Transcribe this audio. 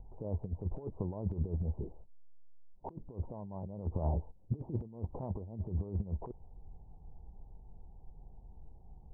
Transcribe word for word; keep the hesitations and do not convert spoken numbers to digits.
Access and support for larger businesses. QuickBooks Online Enterprise. This is the most comprehensive version of QuickBooks.